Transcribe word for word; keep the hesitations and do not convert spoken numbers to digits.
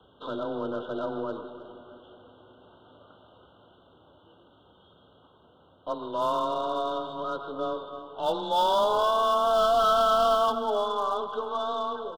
الأول فالأول. الله أكبر الله أكبر.